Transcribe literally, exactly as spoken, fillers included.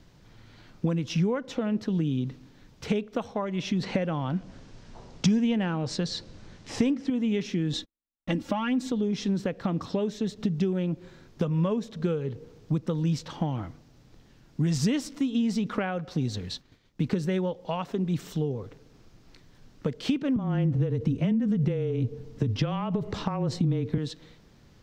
When it's your turn to lead, take the hard issues head on, do the analysis, think through the issues, and find solutions that come closest to doing the most good with the least harm. Resist the easy crowd pleasers, because they will often be floored. But keep in mind that at the end of the day, the job of policymakers